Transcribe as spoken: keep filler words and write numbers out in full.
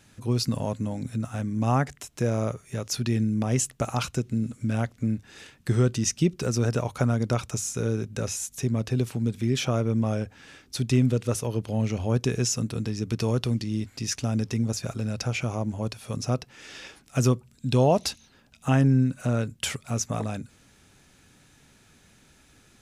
Größenordnung in einem Markt, der ja zu den meist beachteten Märkten gehört, die es gibt. Also hätte auch keiner gedacht, dass äh, das Thema Telefon mit Wählscheibe mal zu dem wird, was eure Branche heute ist und, und diese Bedeutung, die dieses kleine Ding, was wir alle in der Tasche haben, heute für uns hat. Also dort ein, äh, erstmal allein